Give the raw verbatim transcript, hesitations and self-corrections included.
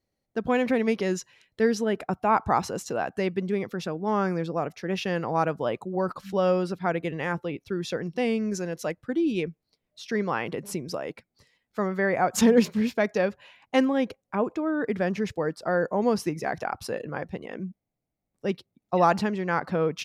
the point I'm trying to make is there's like a thought process to that. They've been doing it for so long. There's a lot of tradition, a lot of like workflows of how to get an athlete through certain things. And it's like pretty streamlined, it seems like, from a very outsider's perspective. And like outdoor adventure sports are almost the exact opposite, in my opinion. Like a lot of times you're not coached.